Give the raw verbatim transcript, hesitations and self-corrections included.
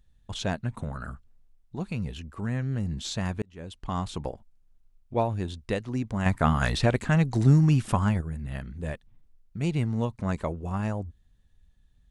sat in a corner, looking as grim and savage as possible, while his deadly black eyes had a kind of gloomy fire in them that made him look like a wild